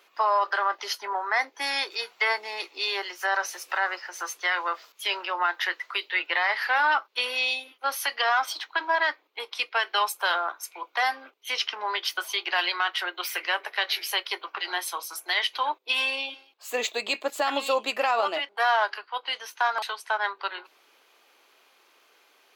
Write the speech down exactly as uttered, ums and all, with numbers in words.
по-драматични моменти и Дени и Елизара се справиха с тях в сингъл матчовете, които играеха, и за сега всичко е наред. Екипа е доста сплотен, всички момичета са играли мачове до сега, така че всеки е допринесъл с нещо и... Срещу Египет само и... за обиграване. Каквото и, да, каквото и да стане, ще останем първи.